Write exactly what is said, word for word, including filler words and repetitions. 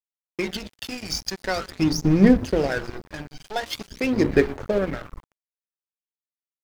Agent Keys took out his neutralizer and flashed a finger at the coroner.